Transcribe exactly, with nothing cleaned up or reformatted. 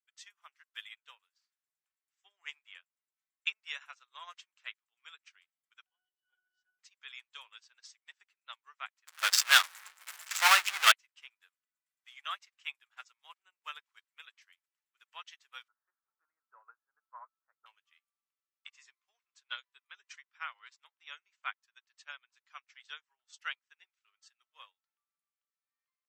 for two hundred billion dollars. For India, India has a large and capable military with a budget of over seventy billion dollars and a significant number of active personnel. five United Kingdom. The United Kingdom has a modern and well-equipped military with a budget of over fifty billion dollars in advanced technology. It is important to note that military power is not the only factor that determines a country's overall strength and influence in the world.